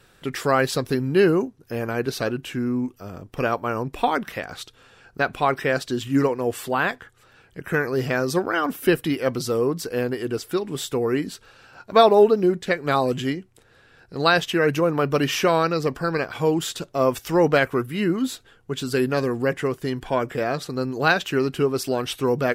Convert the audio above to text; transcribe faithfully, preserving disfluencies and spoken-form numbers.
to try something new, and I decided to uh, put out my own podcast. That podcast is You Don't Know Flack. It currently has around fifty episodes, and it is filled with stories about old and new technology. And last year I joined my buddy Sean as a permanent host of Throwback Reviews, which is another retro-themed podcast. And then last year the two of us launched Throwback